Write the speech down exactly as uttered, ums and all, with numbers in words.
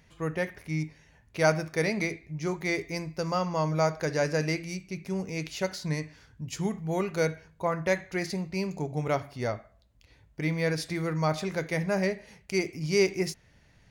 Protect की क़यादत करेंगे, जो कि इन तमाम मामलात का जायज़ा लेगी कि क्यों एक शख्स ने झूठ बोलकर कॉन्टैक्ट ट्रेसिंग टीम को गुमराह किया। प्रीमियर स्टीवर्ट मार्शल का कहना है कि ये इस